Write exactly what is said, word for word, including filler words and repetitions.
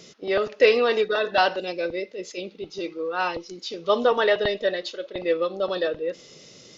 E eu tenho ali guardado na gaveta e sempre digo, ah, gente, vamos dar uma olhada na internet para aprender, vamos dar uma olhada.